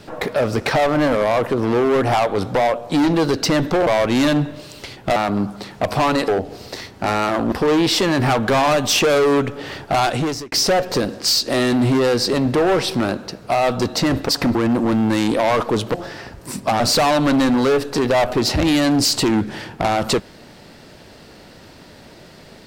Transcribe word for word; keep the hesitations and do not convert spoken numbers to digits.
of the covenant, or ark of the Lord, how it was brought into the temple, brought in um, upon it uh, completion, and how God showed uh, His acceptance and His endorsement of the temple when, when the ark was built. Uh, Solomon then lifted up his hands to uh, to